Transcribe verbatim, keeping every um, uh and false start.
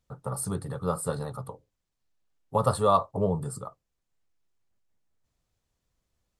だったら全て略奪罪じゃないかと、私は思うんですが。